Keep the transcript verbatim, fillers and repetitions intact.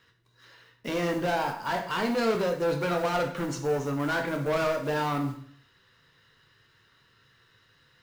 And uh, I, I know that there's been a lot of principles, and we're not going to boil it down